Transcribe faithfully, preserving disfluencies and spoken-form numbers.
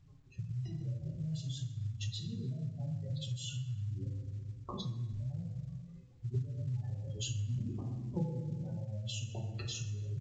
Cioè, tutti i problemi verso il cioè, se io devo andare verso il Dio, cosa devo fare? Devo andare verso il Dio o devo andare verso quello che sono io?